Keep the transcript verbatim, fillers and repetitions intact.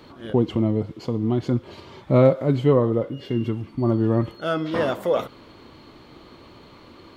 yeah. points went over Sullivan Mason. Uh, how do you feel over that? It seems to have won every round. Um, yeah, I thought.